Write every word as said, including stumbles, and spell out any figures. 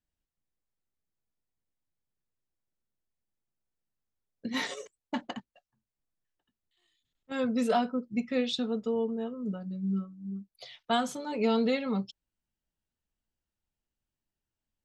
Evet, biz aklı bir karış havada olmayalım da önemli olan. Ben sana gönderirim o